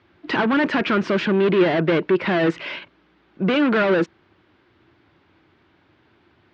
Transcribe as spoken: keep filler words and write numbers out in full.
I want to touch on social media a bit, because being a girl is